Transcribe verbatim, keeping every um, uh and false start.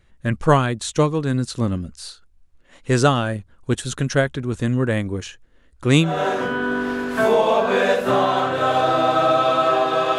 and pride struggled in its lineaments. His eye, which was contracted with inward anguish, gleamed.